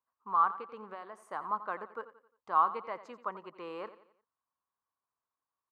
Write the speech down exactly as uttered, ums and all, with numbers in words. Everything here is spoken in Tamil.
மார்க்கெட்டிங் வேலை செம்ம கடுப்பு. டார்கெட் அச்சீவ் பண்ணிக்கிட்டே இரு.